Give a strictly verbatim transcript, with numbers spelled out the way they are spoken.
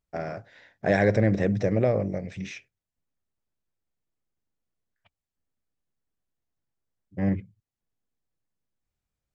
آه، اي حاجة تانية بتحب تعملها ولا مفيش؟ مم.